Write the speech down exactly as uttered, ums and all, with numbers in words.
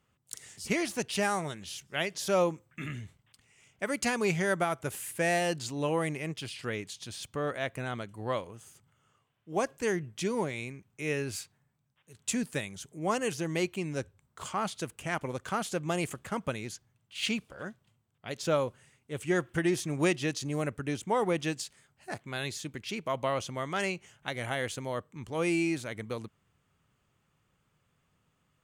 Here's the challenge, right? So every time we hear about the Feds lowering interest rates to spur economic growth, what they're doing is two things. One is they're making the cost of capital, the cost of money for companies, cheaper, right? So if you're producing widgets and you want to produce more widgets, heck, money's super cheap. I'll borrow some more money. I can hire some more employees. I can build a